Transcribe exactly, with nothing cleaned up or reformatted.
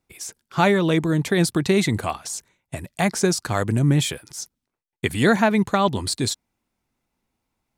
higher labor and transportation costs, and excess carbon emissions. If you're having problems dis-